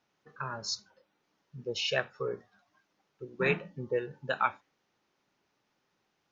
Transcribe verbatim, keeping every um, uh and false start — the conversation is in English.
asked the shepherd to wait until the afternoon.